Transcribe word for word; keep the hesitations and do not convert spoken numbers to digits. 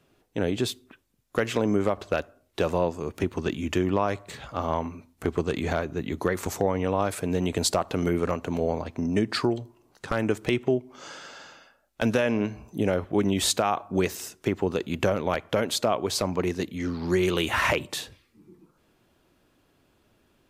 you know, you just gradually move up to that devolve of people that you do like, um, people that you had that you're grateful for in your life, and then you can start to move it onto more like neutral kind of people. And then, you know, when you start with people that you don't like, don't start with somebody that you really hate.